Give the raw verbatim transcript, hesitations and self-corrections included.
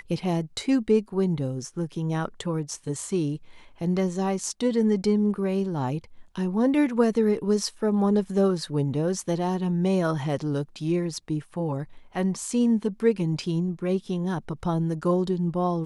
It had two big windows looking out towards the sea, and as I stood in the dim gray light, I wondered whether it was from one of those windows that Adam Mayle had looked years before and seen the brigantine breaking up upon the Golden Ball